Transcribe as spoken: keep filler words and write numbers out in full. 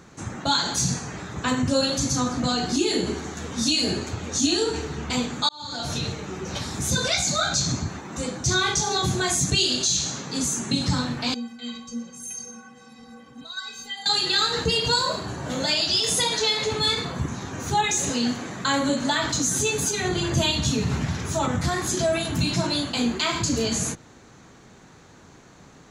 But I'm going to talk about you, you, you, and all of you. So guess what? The title of my speech is Become an Activist. My fellow young people, ladies and gentlemen, firstly, I would like to sincerely thank you for considering becoming an activist.